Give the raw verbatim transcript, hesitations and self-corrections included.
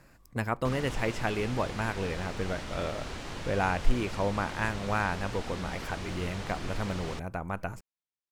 นะครับตรงนี้จะใช้ชาเลนจ์บ่อยมากเลยนะครับเป็นแบบเออเวลาที่เขามาอ้างว่านะบทกฎหมายขัดหรือแย้งกับรัฐธรรมนูญนะตามมาตรา